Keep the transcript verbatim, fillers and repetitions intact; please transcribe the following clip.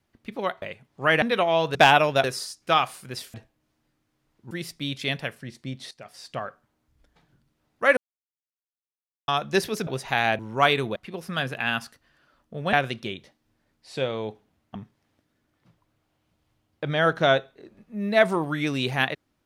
People were right ended all the battle that this stuff, this free speech, anti-free speech stuff start. Right away. Uh, this was was had right away. People sometimes ask, well, when out of the gate? So um, America never really had